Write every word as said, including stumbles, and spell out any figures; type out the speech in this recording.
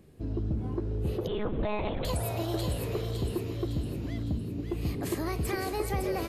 You better kiss me before time is running out.